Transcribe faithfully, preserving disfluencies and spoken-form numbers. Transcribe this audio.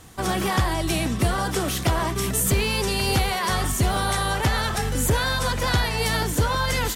Моя лебедушка, синие озера, золотая зорюшка.